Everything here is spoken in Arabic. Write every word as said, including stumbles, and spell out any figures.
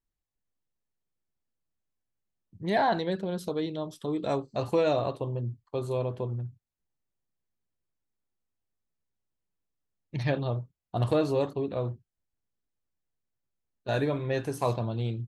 يعني مية وتمانية وسبعين، اه مش طويل قوي. اخويا اطول مني، اخويا الصغير اطول مني. يا نهار، انا اخويا الصغير طويل قوي، تقريبا مية وتسعة وتمانين.